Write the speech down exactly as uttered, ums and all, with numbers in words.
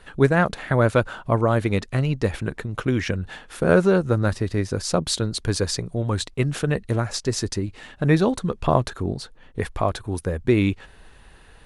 without, however, arriving at any definite conclusion, further than that it is a substance possessing almost infinite elasticity, and whose ultimate particles, if particles there be,